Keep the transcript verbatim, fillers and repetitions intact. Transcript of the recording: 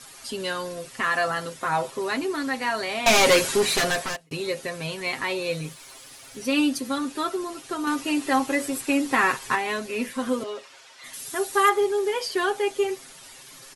tinha um cara lá no palco animando a galera e puxando a quadrilha também, né? Aí ele, gente, vamos todo mundo tomar um quentão pra se esquentar. Aí alguém falou, o padre não deixou ter quentão.